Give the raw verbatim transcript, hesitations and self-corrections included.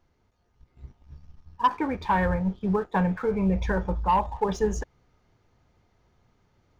After retiring, he worked on improving the turf of golf courses